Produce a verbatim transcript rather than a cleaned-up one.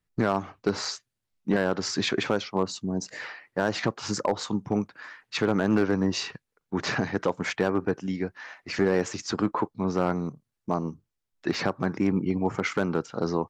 Ja, das, ja, ja, das, ich, ich weiß schon, was du meinst. Ja, ich glaube, das ist auch so ein Punkt. Ich will am Ende, wenn ich, gut, jetzt auf dem Sterbebett liege, ich will ja jetzt nicht zurückgucken und sagen, Mann, ich habe mein Leben irgendwo verschwendet. Also,